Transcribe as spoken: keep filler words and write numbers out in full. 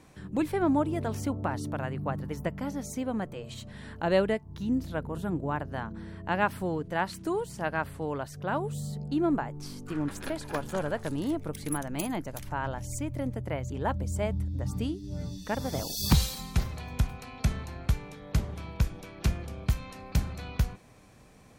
Vull fer memòria del seu pas per Ràdio quatre, des de casa seva mateix, a veure quins records en guarda. Agafo trastos, agafo les claus i me'n vaig. Tinc uns tres quarts d'hora de camí, aproximadament. Haig d'agafar la C trenta-tres i l'A P set, destí Cardedeu.